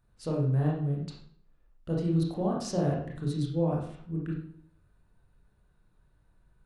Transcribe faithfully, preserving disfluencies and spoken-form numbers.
So the man went, but he was quite sad because his wife would be